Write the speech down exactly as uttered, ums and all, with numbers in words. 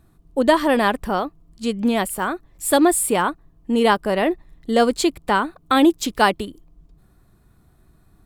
उदाहरणार्थ जिज्ञासा, समस्या, निराकरण, लवचिकता आणि चिकाटी.